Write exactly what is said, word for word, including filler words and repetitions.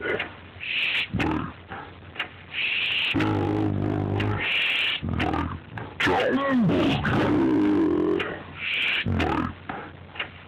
Snipe. Snipe. Jumbo. Snipe.